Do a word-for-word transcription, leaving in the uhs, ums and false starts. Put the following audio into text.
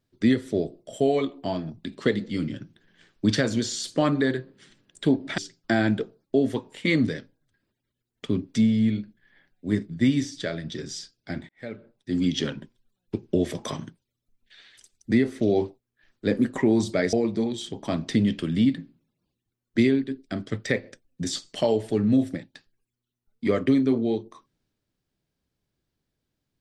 therefore call on the credit union, which has responded to and overcame them, to deal with these challenges and help the region to overcome. Therefore, let me close by all those who continue to lead, build, and protect this powerful movement. You are doing the work